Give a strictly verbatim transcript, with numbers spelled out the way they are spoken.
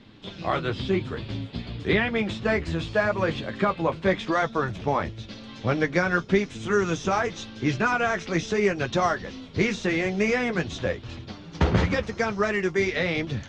are the secret. The aiming stakes establish a couple of fixed reference points. When the gunner peeps through the sights, he's not actually seeing the target. He's seeing the aiming stakes. To get the gun ready to be aimed,